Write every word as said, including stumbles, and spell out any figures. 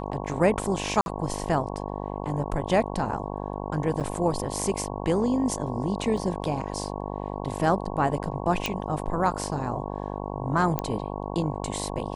a dreadful shock was felt, and the projectile, under the force of six billions of liters of gas, developed by the combustion of peroxide, mounted into space.